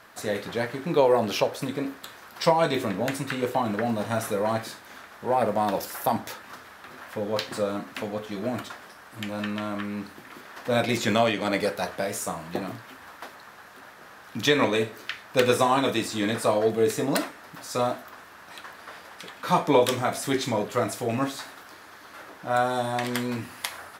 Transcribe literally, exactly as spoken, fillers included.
jack. You can go around the shops and you can try different ones until you find the one that has the right right amount of thump for what uh, for what you want, and then um, then at least you know you're going to get that bass sound, you know. Generally the design of these units are all very similar, so a couple of them have switch mode transformers. Um,